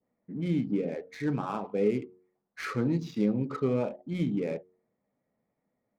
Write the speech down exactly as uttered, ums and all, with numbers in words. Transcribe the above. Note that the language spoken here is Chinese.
异野芝麻为唇形科异野